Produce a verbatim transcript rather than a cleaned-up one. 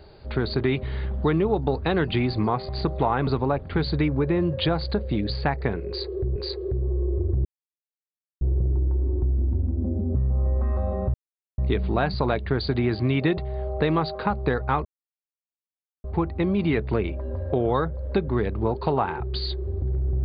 electricity, renewable energies must supply of electricity within just a few seconds. If less electricity is needed, they must cut their output immediately, or the grid will collapse.